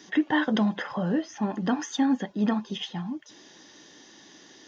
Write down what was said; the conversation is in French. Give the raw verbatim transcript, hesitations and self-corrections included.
La plupart d'entre eux sont d'anciens identifiants